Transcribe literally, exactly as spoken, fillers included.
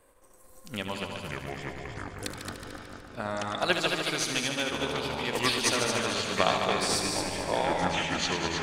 Nie możemy. E, ale widzę, że to jest zmienione, również, że pierwsze cele to jest dwa, to jest